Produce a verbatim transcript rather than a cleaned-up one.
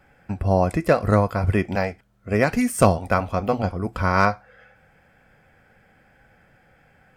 พอที่จะรอการผลิตในระยะที่สองตามความต้องการของลูกค้า